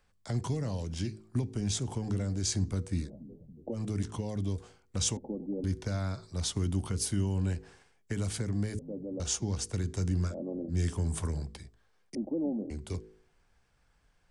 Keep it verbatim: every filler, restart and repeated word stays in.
Ancora oggi lo penso con grande simpatia, quando ricordo la sua cordialità, la sua educazione e la fermezza della sua stretta di mano nei miei confronti. In quel momento